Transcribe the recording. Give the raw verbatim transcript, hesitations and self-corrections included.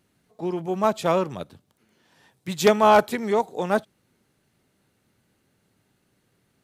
grubuma çağırmadım. Bir cemaatim yok, ona